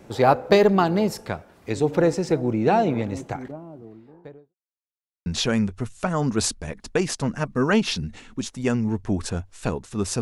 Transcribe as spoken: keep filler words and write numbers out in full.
sociedad permanezca. Eso ofrece seguridad y bienestar. Showing the profound respect based on admiration which the young reporter felt for the